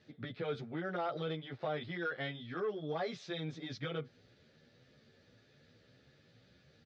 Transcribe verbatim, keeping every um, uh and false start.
because we're not letting you fight here, and your license is going to